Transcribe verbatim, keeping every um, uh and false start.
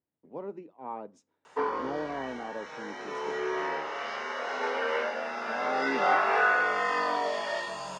What are the odds Nolan Arenado finishes this year?